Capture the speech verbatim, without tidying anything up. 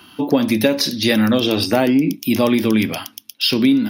Quantitats generoses d'all i d'oli d'oliva, sovint